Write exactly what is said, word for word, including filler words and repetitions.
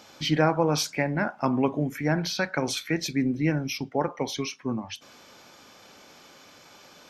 Girava l'esquena amb la confiança que els fets vindrien en suport dels seus pronòstics.